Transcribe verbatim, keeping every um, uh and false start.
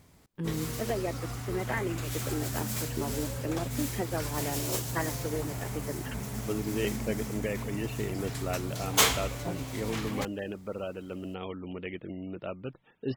ከዛ እያደረኩ ስመጣ እኔ የግጥም መጽሐፎች ማግኘት ጀመርኩኝ። ከዛ በኋላ ነው ሳላስበው የመጽሐፍ የጀመርኩት። ብዙ ጊዜ ከግጥም ጋር የቆየሽ ይመስላል አመጣጡ። የሁሉም አንድ አይነት በር አይደለምና ሁሉም ወደ ግጥም የሚመጣበት።